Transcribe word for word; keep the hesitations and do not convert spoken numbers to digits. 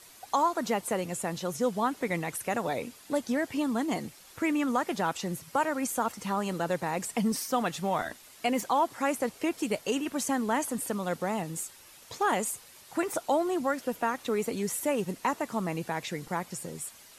All the jet-setting essentials you'll want for your next getaway, like European linen, premium luggage options, buttery soft Italian leather bags, and so much more. And is all priced at fifty to eighty percent less than similar brands. Plus, Quince only works with factories that use safe and ethical manufacturing practices.